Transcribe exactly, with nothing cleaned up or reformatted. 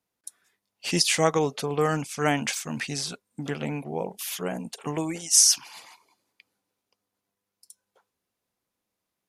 He struggled to learn French from his bilingual friend Louise.